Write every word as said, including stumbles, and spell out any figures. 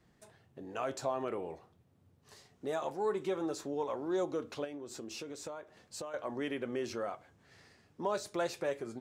in no time at all. Now I've already given this wall a real good clean with some sugar soap, so I'm ready to measure up. My splashback is